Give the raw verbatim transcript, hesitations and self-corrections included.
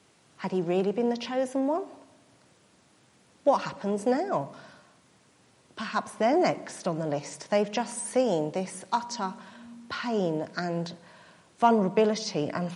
Had he really been the chosen one? What happens now? Perhaps they're next on the list. They've just seen this utter pain and vulnerability and